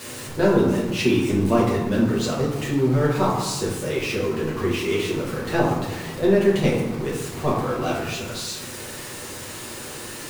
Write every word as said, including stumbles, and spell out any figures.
Now and then she invited members of it to her house if they showed an appreciation of her talent and entertained with proper lavishness.